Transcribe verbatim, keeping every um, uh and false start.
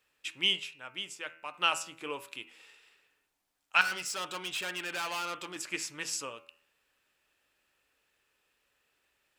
míč na víc jak patnáct kilovky. A navíc na tom míči ani nedává anatomicky smysl.